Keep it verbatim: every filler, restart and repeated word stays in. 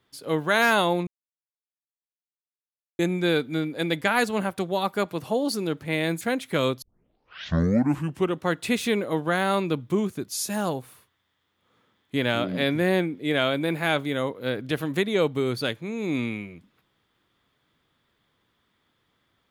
around, and the and the guys won't have to walk up with holes in their pants, trench coats. So what if we put a partition around the booth itself? You know, mm. and then you know, and then have you know uh, different video booths. Like, hmm.